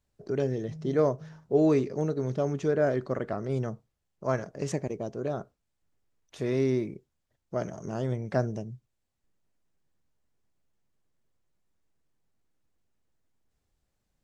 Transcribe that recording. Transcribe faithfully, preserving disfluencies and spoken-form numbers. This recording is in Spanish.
Caricaturas del estilo. Uy, uno que me gustaba mucho era el Correcamino. Bueno, esa caricatura, sí. Bueno, a mí me encantan.